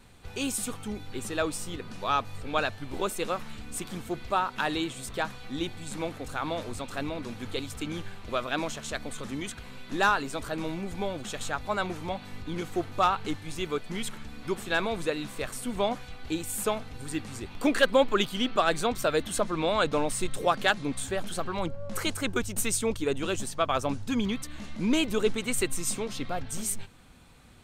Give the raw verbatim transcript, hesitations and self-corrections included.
Et surtout, et c'est là aussi voilà, pour moi la plus grosse erreur, c'est qu'il ne faut pas aller jusqu'à l'épuisement, contrairement aux entraînements donc de calisthénie, on va vraiment chercher à construire du muscle. Là, les entraînements mouvement, vous cherchez à prendre un mouvement, il ne faut pas épuiser votre muscle. Donc finalement, vous allez le faire souvent et sans vous épuiser. Concrètement, pour l'équilibre, par exemple, ça va être tout simplement d'en lancer trois quatre, donc faire tout simplement une très très petite session qui va durer, je sais pas, par exemple deux minutes, mais de répéter cette session, je sais pas, dix